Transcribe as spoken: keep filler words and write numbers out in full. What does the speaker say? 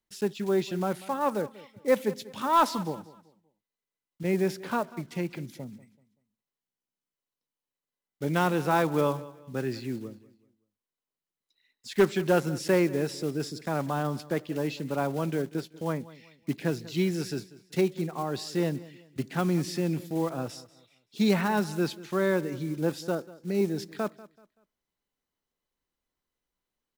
situation. My Father, if it's possible, may this cup be taken from me. But not as I will, but as you will. Scripture doesn't say this, so this is kind of my own speculation, but I wonder at this point, because Jesus is taking our sin, becoming sin for us, he has this prayer that he lifts up, may this cup